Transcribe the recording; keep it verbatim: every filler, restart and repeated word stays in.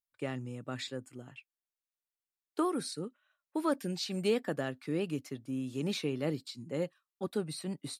gelmeye başladılar. Doğrusu Huvat'ın şimdiye kadar köye getirdiği yeni şeyler içinde otobüsün üstü